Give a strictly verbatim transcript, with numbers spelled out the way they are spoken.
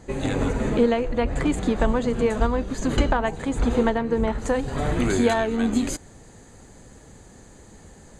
Et l'actrice qui, enfin moi j'ai été vraiment époustouflée par l'actrice qui fait Madame de Merteuil, oui. qui a une diction.